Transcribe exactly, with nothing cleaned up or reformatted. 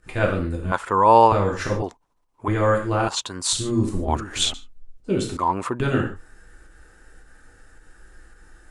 Kevin, that after all our trouble, we are at last in smooth waters. There's the gong for dinner.